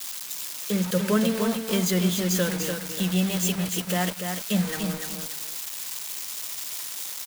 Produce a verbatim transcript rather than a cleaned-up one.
El topónimo es de origen sorbio y viene a significar en la montaña.